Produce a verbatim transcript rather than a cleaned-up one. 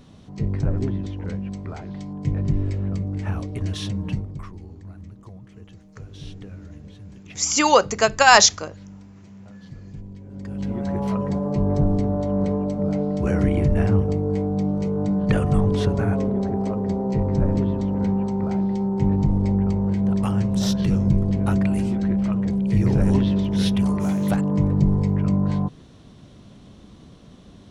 Their clothes stretched black and how innocent and cruel ran the gauntlet of first stirrings in the. Все, ты какашка. Where are you now? Don't answer that. I'm still ugly. You're still fat.